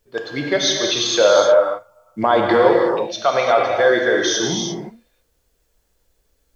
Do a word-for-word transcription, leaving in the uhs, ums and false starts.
the Tweakers, which is uh, my girl. It's coming out very, very soon.